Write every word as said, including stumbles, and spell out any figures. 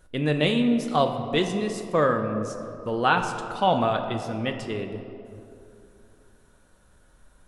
In the names of business firms, the last comma is omitted.